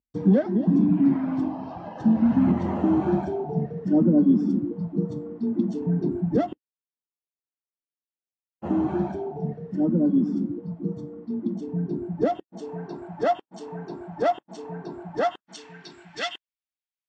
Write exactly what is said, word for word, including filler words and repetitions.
Yep. Nothing like this. Yep. Nothing like this. Yep. Yep. Yep. Yep.